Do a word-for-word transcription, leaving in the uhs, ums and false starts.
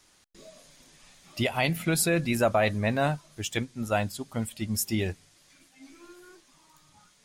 Die Einflüsse dieser beiden Männer bestimmten seinen zukünftigen Stil.